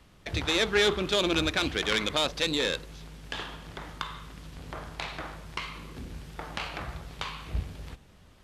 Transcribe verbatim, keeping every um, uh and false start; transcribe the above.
Practically every open tournament in the country during the past ten years.